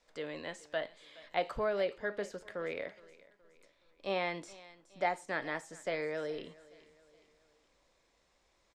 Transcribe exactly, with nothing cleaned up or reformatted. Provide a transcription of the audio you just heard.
doing this, but I correlate purpose with career. And that's not necessarily